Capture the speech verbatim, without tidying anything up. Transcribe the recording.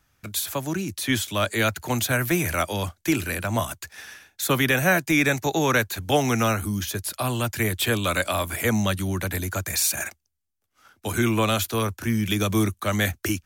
favoritsyssla är att konservera och tillreda mat. Så vid den här tiden på året bångnar husets alla tre källare av hemmagjorda delikatesser. På hyllorna står prydliga burkar med pick